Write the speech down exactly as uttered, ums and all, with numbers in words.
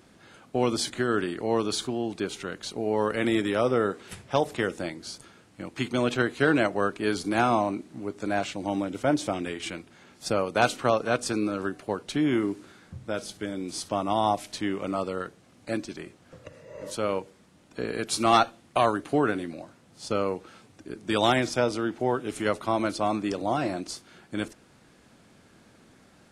or the security, or the school districts, or any of the other healthcare things. You know, Peak Military Care Network is now with the National Homeland Defense Foundation. So that's probably, that's in the report too, that's been spun off to another entity. So it's not our report anymore. So the Alliance has a report. If you have comments on the Alliance, and if